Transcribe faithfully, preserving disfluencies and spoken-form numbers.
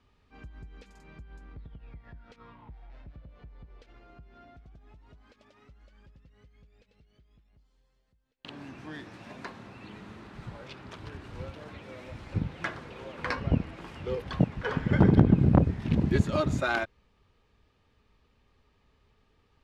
Look, this other side.